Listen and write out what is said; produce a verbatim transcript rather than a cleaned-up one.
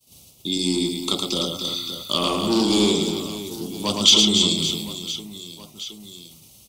и как-то а, были в отношении